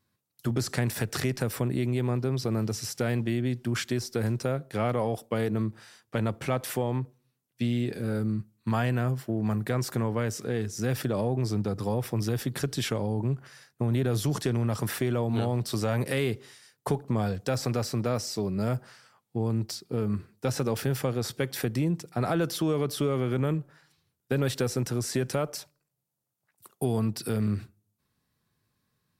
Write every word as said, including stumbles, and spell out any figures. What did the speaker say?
Du bist kein Vertreter von irgendjemandem, sondern das ist dein Baby. Du stehst dahinter. Gerade auch bei einem, bei einer Plattform wie ähm, meiner, wo man ganz genau weiß, ey, sehr viele Augen sind da drauf und sehr viel kritische Augen. Und jeder sucht ja nur nach einem Fehler, um ja. morgen zu sagen, ey, guckt mal, das und das und das, so, ne? Und ähm, das hat auf jeden Fall Respekt verdient. An alle Zuhörer, Zuhörerinnen, wenn euch das interessiert hat und ähm,